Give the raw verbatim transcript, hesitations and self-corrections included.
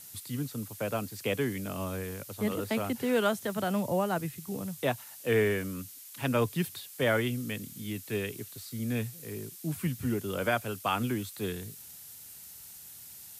Stevenson, forfatteren til Skatteøen og, øh, og sådan noget. Ja, det er rigtigt. Så, det er jo også derfor, der er nogle overlap i figurerne. Ja, øh, han var jo gift, Barry, men i et øh, efter sigende øh, ufuldbyrdet, og i hvert fald barnløst øh,